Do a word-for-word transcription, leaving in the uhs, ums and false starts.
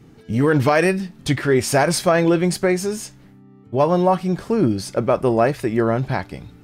You are invited to create satisfying living spaces while unlocking clues about the life that you're unpacking.